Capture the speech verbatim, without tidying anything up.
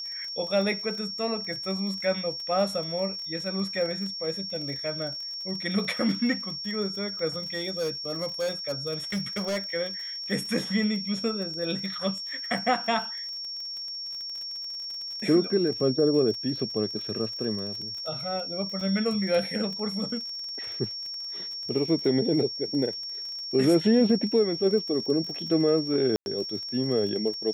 Ojalá encuentres todo lo que estás buscando, paz, amor y esa luz que a veces parece tan lejana. Aunque no camine contigo, deseo de corazón que llegues a donde tu alma pueda descansar. Siempre voy a querer que estés bien, incluso desde lejos. Creo que le falta algo de piso para que se arrastre más, güey. Ajá, le voy a poner menos migajero, por favor. Arrástrate menos, carnal. O sea, sí, ese tipo de mensajes, pero con un poquito más de autoestima y amor propio.